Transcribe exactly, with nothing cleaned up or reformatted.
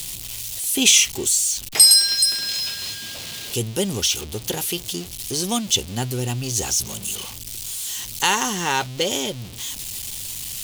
Fiškus. Keď Ben vošiel do trafiky, zvonček nad dverami zazvonil. Aha, Ben,